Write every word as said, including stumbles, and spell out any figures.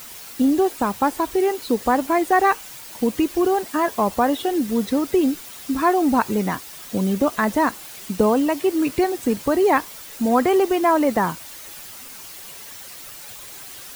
ᱤᱧ ᱫᱚ ᱥᱟᱯᱷᱟᱥᱟᱯᱷᱤ ᱨᱮᱱ ᱥᱩᱯᱟᱨᱵᱷᱟᱭᱡᱟᱨᱟᱜ ᱠᱷᱩᱛᱤᱯᱩᱨᱩᱱ ᱟᱨ ᱚᱯᱟᱨᱮᱥᱚᱱ ᱵᱩᱡᱷᱟᱹᱣ ᱛᱮᱧ ᱵᱷᱟᱹᱲᱩᱢᱵᱷᱟᱜ ᱞᱮᱱᱟ ᱾ ᱩᱱᱤ ᱫᱚ ᱟᱡᱟᱜ ᱫᱚᱞ ᱞᱟᱹᱜᱤᱫ ᱢᱤᱫᱴᱟᱝ ᱥᱤᱨᱯᱟᱹ ᱨᱮᱭᱟᱜ ᱢᱚᱰᱮᱞᱮ ᱵᱮᱱᱟᱣ ᱞᱮᱫᱟ ᱾